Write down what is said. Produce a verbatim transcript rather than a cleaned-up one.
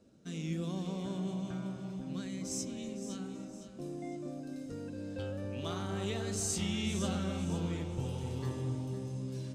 Моя сила, моя сила, мой Бог.